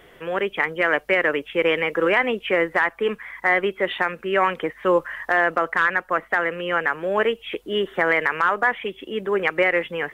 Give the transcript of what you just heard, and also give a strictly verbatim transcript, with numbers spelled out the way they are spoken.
Murić Anđele Perović, Irene Grujanić, zatim vice šampionke su Balkana postale Miona Murić i Helena Malbašić i Dunja Berežni